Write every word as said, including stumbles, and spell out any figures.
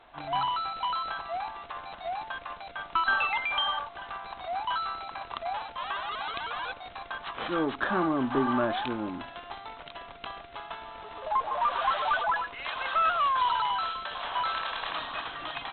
So, come on, big mushroom.